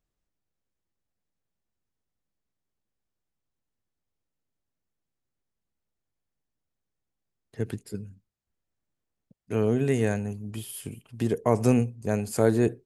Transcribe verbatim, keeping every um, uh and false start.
Tabii tabii. Öyle yani bir sürü bir adın yani sadece